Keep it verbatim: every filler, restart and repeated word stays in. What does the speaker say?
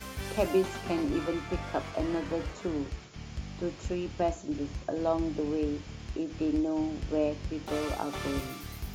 Cabbies can even pick up another two to three passengers along the way if they know where people are going.